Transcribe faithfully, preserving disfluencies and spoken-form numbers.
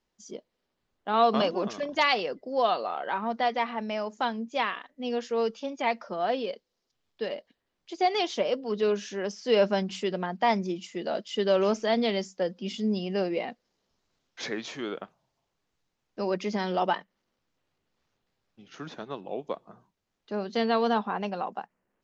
系。然后美国春假也过了，啊、然后大家还没有放假，那个时候天气还可以。对，之前那谁不就是四月份去的嘛，淡季去的，去的罗斯安吉利斯的迪士尼乐园。谁去的？我之前的老板。你之前的老板？对，我之前在渥太华那个老板。